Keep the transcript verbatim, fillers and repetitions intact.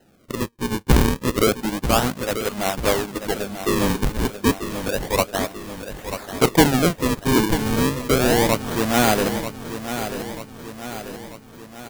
produttività della giornata o del perché nel momento in cui il razionale